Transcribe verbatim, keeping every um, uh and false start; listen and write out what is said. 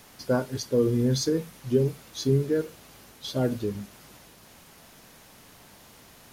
Estadounidense John Singer Sargent.